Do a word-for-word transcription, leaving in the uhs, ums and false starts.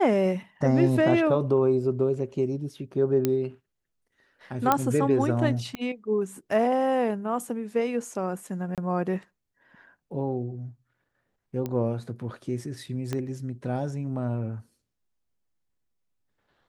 É, me Tem, acho que é o veio. dois. O dois é Querido, Estiquei o Bebê. Aí fica um Nossa, são muito bebezão. antigos. É, nossa, me veio só assim na memória. Ou eu gosto, porque esses filmes eles me trazem uma,